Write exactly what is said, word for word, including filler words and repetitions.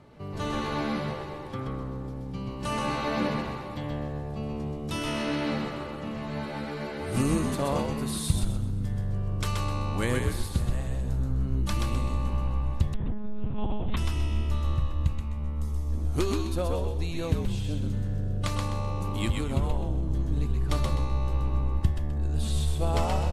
Who taught the sun where to stand? And who taught the ocean you could only come this far?